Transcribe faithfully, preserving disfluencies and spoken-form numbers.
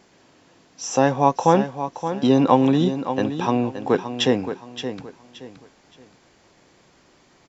Sai Hua Kuan, Ian Ong Li, and Pang Guek Cheng.